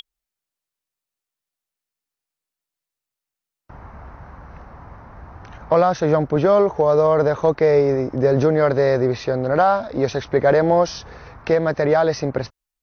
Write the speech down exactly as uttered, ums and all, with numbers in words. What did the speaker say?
Hola, soy Joan Pujol, jugador de hockey del Júnior de División de Honor A, y os explicaremos qué material es imprescindible.